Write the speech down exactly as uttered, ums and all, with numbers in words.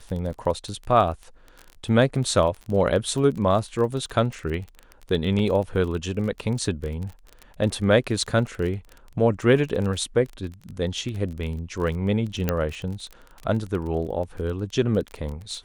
thing that crossed his path, to make himself more absolute master of his country than any of her legitimate kings had been, and to make his country more dreaded and respected than she had been during many generations under the rule of her legitimate kings.